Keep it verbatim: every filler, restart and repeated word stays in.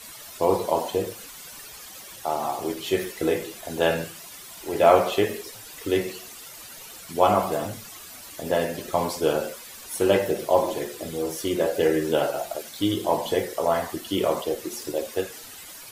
both objects uh, with shift click, and then without shift click one of them, and then it becomes the selected object, and you'll see that there is a, a key object. Align to key object is selected,